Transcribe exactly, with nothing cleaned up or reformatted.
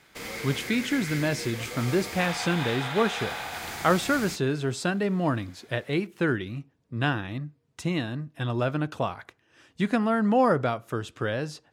which features the message from this past Sunday's worship. Our services are Sunday mornings at eight thirty, nine, ten, and eleven o'clock. You can learn more about First Pres